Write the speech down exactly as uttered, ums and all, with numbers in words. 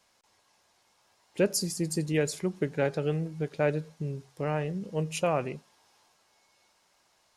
Plötzlich sieht sie die als Flugbegleiterinnen verkleideten Brian und Charlie.